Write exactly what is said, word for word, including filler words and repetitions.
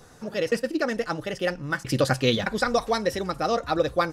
mujeres, específicamente a mujeres que eran más exitosas que ella, acusando a Juan de ser un matador. Hablo de Juan